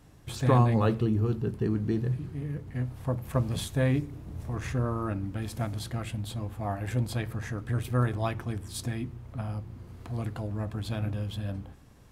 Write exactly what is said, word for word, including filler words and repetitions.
strong likelihood that they would be there? From, from the state, for sure, and based on discussion so far, I shouldn't say for sure, it appears very likely the state uh, political representatives and